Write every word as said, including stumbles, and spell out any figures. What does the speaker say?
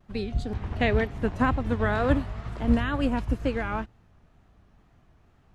Beach. Okay, we're at the top of the road, and now we have to figure out